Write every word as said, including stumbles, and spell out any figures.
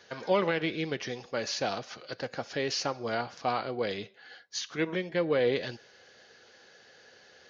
I'm already imaging myself at a cafe somewhere far away, scribbling away and